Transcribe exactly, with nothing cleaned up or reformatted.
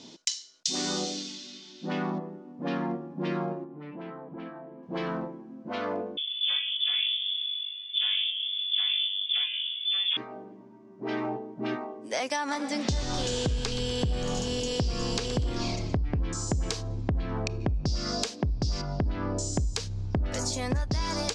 내가 만든 쿠키 But you know that it